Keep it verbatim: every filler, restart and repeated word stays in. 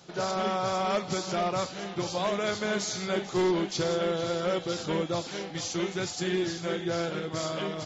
در پسرم دوباره مثل کوچه به خدا میسوزه سینه من.